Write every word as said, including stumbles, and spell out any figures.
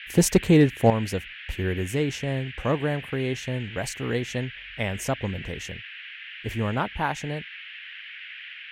sophisticated forms of periodization, program creation, restoration, and supplementation. If you are not passionate,